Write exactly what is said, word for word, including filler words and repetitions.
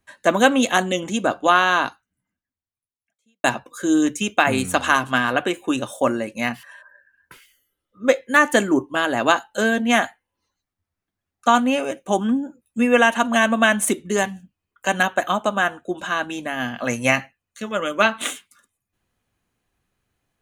แต่มันก็มีอันนึงที่แบบว่าที่แบบคือที่ไปสภามาแล้วไปคุยกับคนอะไรเงี้ยไม่น่าจะหลุดมาแหละว่าเออเนี่ยตอนนี้ผมมีเวลาทำงานประมาณสิบเดือนกันนับไปอ๋อประมาณกุมภามีนาอะไรเงี้ยคือมันเหมือนว่า